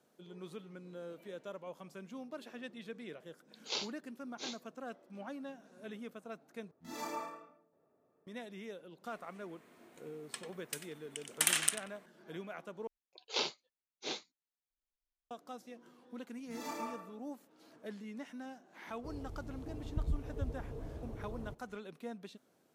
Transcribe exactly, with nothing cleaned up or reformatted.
النزول من فئة أربعة وخمسة نجوم برشا حاجات إيجابية الحقيقة، ولكن فما عندنا فترات معينة اللي هي فترات كانت ميناء اللي هي القاطعة من أول الصعوبات هذه الحدود نتاعنا اللي هما اعتبروها قاسية، ولكن هي هي الظروف اللي نحن حاولنا قدر الإمكان باش نقصوا الحدة نتاعها، حاولنا قدر الإمكان باش